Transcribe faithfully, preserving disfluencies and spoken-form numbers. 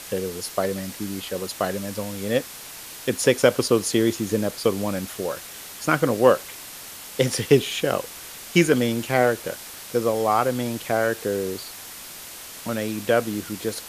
there was a Spider-Man T V show, but Spider-Man's only in it. It's six episode series. He's in episode one and four. It's not going to work. It's his show. He's a main character. There's a lot of main characters on A E W who just